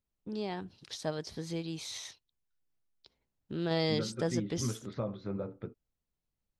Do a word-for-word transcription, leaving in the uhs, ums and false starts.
Yeah, gostava de fazer isso. Mas Andar de estás a patins, mas pensar. tu sabes andar de patins.